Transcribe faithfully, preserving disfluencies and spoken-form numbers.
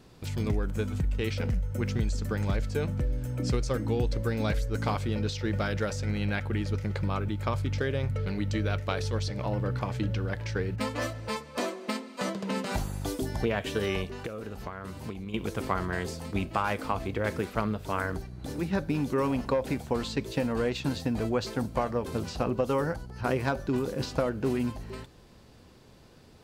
from the word vivification, which means to bring life to. So it's our goal to bring life to the coffee industry by addressing the inequities within commodity coffee trading, and we do that by sourcing all of our coffee direct trade. We actually go to the farm, we meet with the farmers, we buy coffee directly from the farm. We have been growing coffee for six generations in the western part of El Salvador. I have to start doing